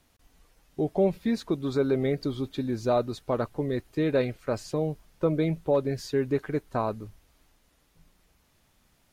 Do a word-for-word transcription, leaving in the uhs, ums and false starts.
O confisco dos elementos utilizados para cometer a infração também podem ser decretado.